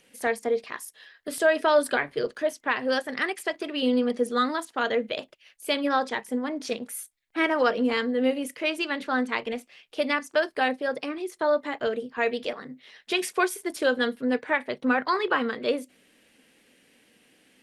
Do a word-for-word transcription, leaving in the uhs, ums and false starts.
star-studded cast. The story follows Garfield, Chris Pratt, who has an unexpected reunion with his long-lost father, Vic. Samuel L. Jackson won Jinx. Hannah Waddingham, the movie's crazy vengeful antagonist, kidnaps both Garfield and his fellow pet Odie, Harvey Gillen. Jinx forces the two of them from their perfect, marred only by Mondays,